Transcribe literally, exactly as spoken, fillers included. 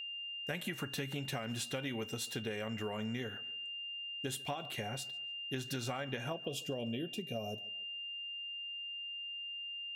Thank you for taking time to study with us today on Drawing Near. This podcast is designed to help us draw near to God